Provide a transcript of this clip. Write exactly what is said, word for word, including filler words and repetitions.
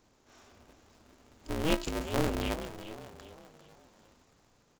у меня телефона нет